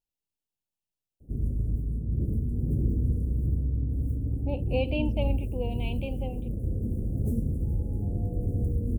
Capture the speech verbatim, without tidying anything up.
नहीं eighteen seventy two है, nineteen seventy two.